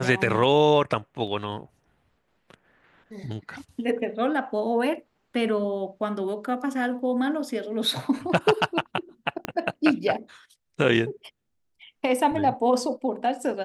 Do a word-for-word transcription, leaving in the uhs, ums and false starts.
De Ya, terror tampoco, no, nunca. de terror la puedo ver, pero cuando veo que va a pasar algo malo, cierro los ojos y ya. Está bien, Esa me está bien. la puedo soportar,